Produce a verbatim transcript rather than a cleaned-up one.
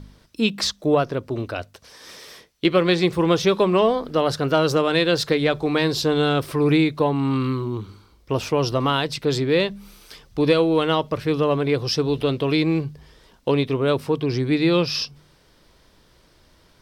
ics quatre punt cat. I per més informació, com no, de les cantades d'havaneres que ja comencen a florir com les flors de maig, quasi bé, podeu anar al perfil de la Maria José Bulto Antolín, on hi trobareu fotos i vídeos